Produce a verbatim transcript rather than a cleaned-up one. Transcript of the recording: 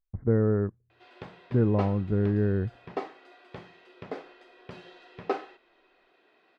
their their loans or your